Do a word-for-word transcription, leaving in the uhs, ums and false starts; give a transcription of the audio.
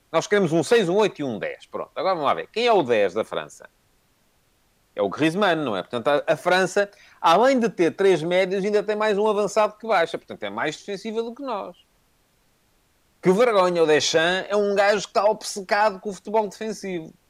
Nós queremos um seis, um oito e um dez. Pronto, agora vamos lá ver. Quem é o dez da França? É o Griezmann, não é? Portanto, a, a França, além de ter três médios, ainda tem mais um avançado que baixa. Portanto, é mais defensiva do que nós. Que vergonha, o Deschamps é um gajo que está obcecado com o futebol defensivo.